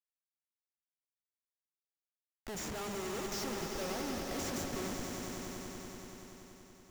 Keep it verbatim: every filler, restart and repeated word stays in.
Самый лучший виртуальный ассистент.